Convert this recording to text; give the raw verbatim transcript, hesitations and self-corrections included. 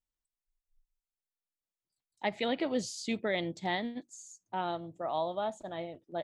I feel like it was super intense um, for all of us. And I like